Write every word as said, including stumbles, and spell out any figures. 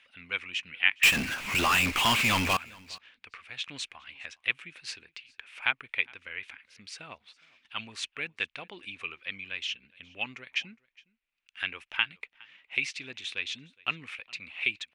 and revolutionary action, relying partly on violence, the professional spy has every facility to fabricate the very facts themselves, and will spread the double evil of emulation in one direction, and of panic, hasty legislation, unreflecting hate